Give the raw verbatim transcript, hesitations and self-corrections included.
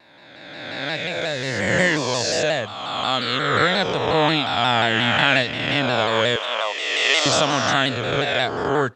at the point, uh, at the end of the someone trying to put that word